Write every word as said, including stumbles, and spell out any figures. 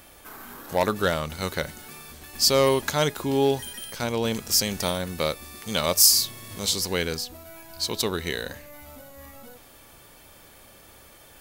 Water ground, okay. So, kind of cool, kind of lame at the same time, but, you know, that's, that's just the way it is. So what's over here?